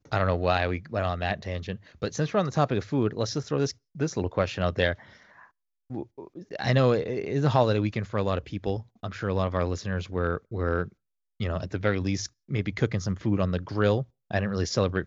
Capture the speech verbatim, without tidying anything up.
I don't know why we went on that tangent, but since we're on the topic of food, let's just throw this this little question out there. I know it is a holiday weekend for a lot of people. I'm sure a lot of our listeners were were, you know, at the very least maybe cooking some food on the grill. I didn't really celebrate